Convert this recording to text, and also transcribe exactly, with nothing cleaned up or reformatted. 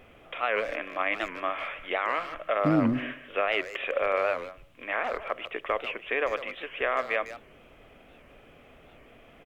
Teil in meinem Jahr. Äh, mhm. Seit, äh, ja, das habe ich dir, glaube ich, erzählt, aber dieses Jahr, wir